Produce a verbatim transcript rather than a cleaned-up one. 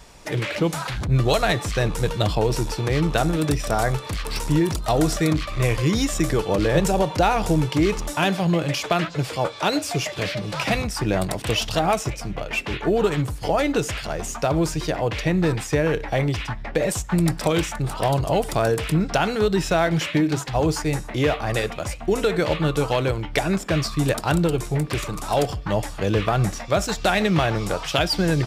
im Club einen One-Night-Stand mit nach Hause zu nehmen, dann würde ich sagen, spielt Aussehen eine riesige Rolle. Wenn es aber darum geht, einfach nur entspannt eine Frau anzusprechen und kennenzulernen, auf der Straße zum Beispiel oder im Freundeskreis, da wo sich ja auch tendenziell eigentlich die besten, tollsten Frauen aufhalten, dann würde ich sagen, spielt das Aussehen eher eine etwas untergeordnete Rolle und ganz, ganz viele andere Punkte sind auch noch relevant. Was ist deine Meinung dazu? Schreib es mir in die